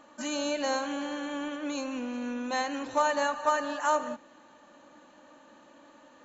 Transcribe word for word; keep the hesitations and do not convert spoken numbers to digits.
تنزيلا ممن خلق الأرض